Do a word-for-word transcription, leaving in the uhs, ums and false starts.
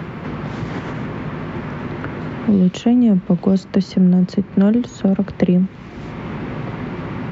улучшение по госту семнадцать ноль сорок три